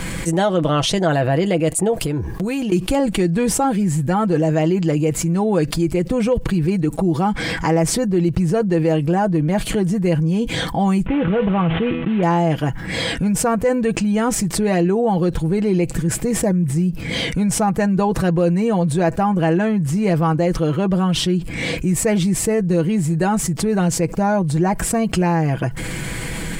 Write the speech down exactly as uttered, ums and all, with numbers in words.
Résidents rebranchés dans la vallée de la Gatineau, Kim. Oui, les quelques deux cents résidents de la vallée de la Gatineau euh, qui étaient toujours privés de courant à la suite de l'épisode de verglas de mercredi dernier ont été rebranchés hier. Une centaine de clients situés à l'eau ont retrouvé l'électricité samedi. Une centaine d'autres abonnés ont dû attendre à lundi avant d'être rebranchés. Il s'agissait de résidents situés dans le secteur du lac Saint-Clair.